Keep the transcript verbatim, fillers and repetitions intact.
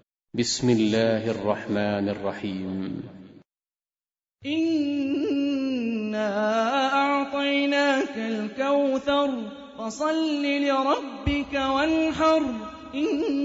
بسم الله الرحمن الرحيم إنا أعطيناك الكوثر فصل لربك وانحر.